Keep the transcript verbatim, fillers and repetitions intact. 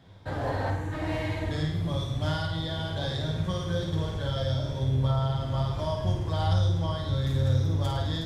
Kính mừng Maria đầy ơn phước, Đức Chúa Trời ở cùng bà, mà có phúc lạ hơn mọi người nữ, và